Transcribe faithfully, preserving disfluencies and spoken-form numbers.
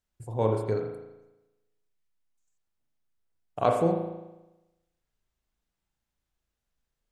خالص كده. عارفه.